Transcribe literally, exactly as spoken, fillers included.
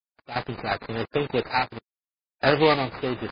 Stacking Jackson. I think it's happening. Everyone on stage is